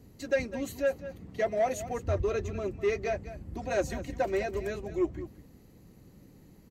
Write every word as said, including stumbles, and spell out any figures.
da indústria, que é a maior exportadora de manteiga do Brasil, que também é do mesmo grupo.